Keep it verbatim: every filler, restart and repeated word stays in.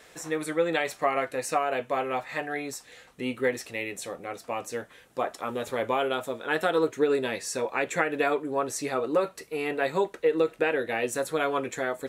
And it was a really nice product. I saw it. I bought it off Henry's, the Greatest Canadian Store. Not a sponsor, but um, that's where I bought it off of. And I thought it looked really nice. So I tried it out. We wanted to see how it looked. And I hope it looked better, guys. That's what I wanted to try out for